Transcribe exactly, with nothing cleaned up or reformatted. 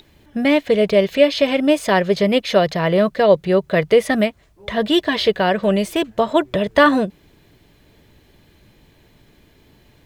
मैं फिलाडेल्फिया शहर में सार्वजनिक शौचालयों का उपयोग करते समय ठगी का शिकार होने से बहुत डरता हूँ।